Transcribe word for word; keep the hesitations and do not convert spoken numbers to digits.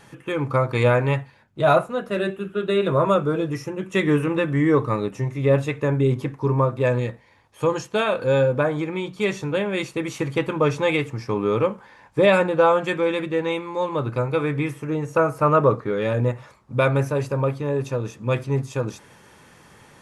Tereddütlüyüm kanka yani ya aslında tereddütlü değilim ama böyle düşündükçe gözümde büyüyor kanka. Çünkü gerçekten bir ekip kurmak yani sonuçta e, ben yirmi iki yaşındayım ve işte bir şirketin başına geçmiş oluyorum. Ve hani daha önce böyle bir deneyimim olmadı kanka ve bir sürü insan sana bakıyor. Yani ben mesela işte makinede çalış makinede çalış